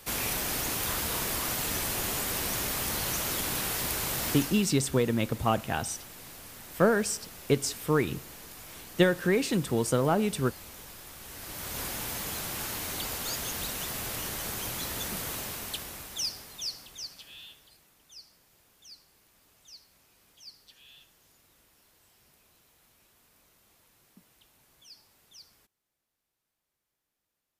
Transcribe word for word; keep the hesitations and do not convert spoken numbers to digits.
The easiest way to make a podcast. First, it's free. There are creation tools that allow you to record.